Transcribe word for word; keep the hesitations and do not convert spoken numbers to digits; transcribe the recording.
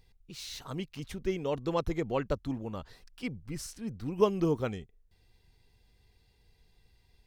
ইস, আমি কিছুতেই নর্দমা থেকে বলটা তুলবো না। কি বিশ্রী দুর্গন্ধ ওখানে।